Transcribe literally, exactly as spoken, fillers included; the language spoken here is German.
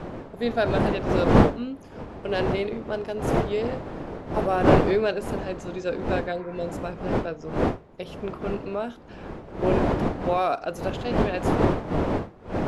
Auf jeden Fall, man hat ja diese Puppen und an denen übt man ganz viel. Aber dann irgendwann ist dann halt so dieser Übergang, wo man es mal vielleicht bei so echten Kunden macht. Und boah, also da stelle ich mir als